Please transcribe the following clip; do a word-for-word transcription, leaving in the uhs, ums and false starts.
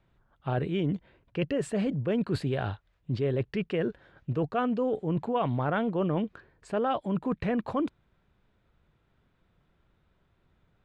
ᱟᱨ ᱤᱧ ᱠᱮᱴᱮᱡ ᱥᱟᱹᱦᱤᱡ ᱵᱟᱹᱧ ᱠᱩᱥᱤᱭᱟᱜᱼᱟ ᱡᱮ ᱤᱞᱮᱠᱴᱨᱤᱠᱮᱞ ᱫᱳᱠᱟᱱ ᱫᱚ ᱩᱱᱠᱩᱣᱟᱜ ᱢᱟᱨᱟᱝ ᱜᱚᱱᱚᱝ ᱥᱟᱞᱟᱜ ᱩᱱᱠᱩ ᱴᱷᱮᱱ ᱠᱷᱚᱱ